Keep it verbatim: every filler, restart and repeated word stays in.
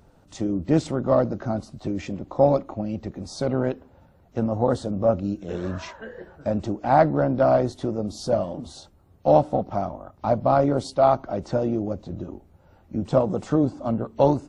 To disregard the Constitution, to call it quaint, to consider it in the horse and buggy age, and to aggrandize to themselves awful power. I buy your stock, I tell you what to do. You tell the truth under oath,